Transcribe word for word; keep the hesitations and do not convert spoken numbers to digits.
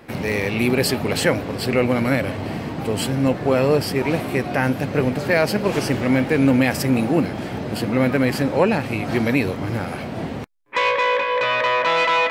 de libre circulación, por decirlo de alguna manera. Entonces no puedo decirles que tantas preguntas te hacen porque simplemente no me hacen ninguna. Simplemente me dicen hola y bienvenido, más nada.